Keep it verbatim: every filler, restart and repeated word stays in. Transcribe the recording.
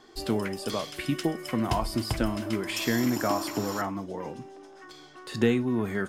stories about people from the Austin Stone who are sharing the gospel around the world. Today we will hear